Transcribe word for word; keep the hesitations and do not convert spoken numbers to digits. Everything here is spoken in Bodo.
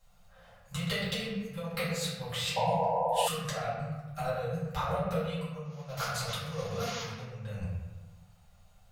डिटेक्टिभ ब्य'मकेश बक्सि सुल्तान आरो भारतारि गुबुन मुंदांखा सावथुनफोरावबो नुनो मोनदों।